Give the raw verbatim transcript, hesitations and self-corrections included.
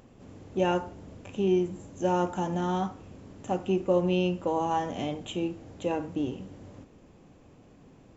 Yakizakana Takikomi Gohan and Chigenabe